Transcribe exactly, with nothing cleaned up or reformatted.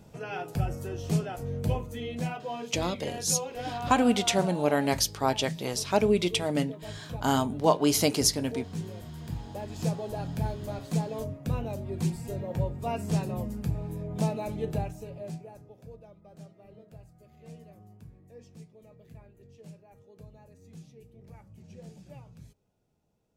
Job is. How do we determine what our next project is? How do we determine um, what we think is going to be?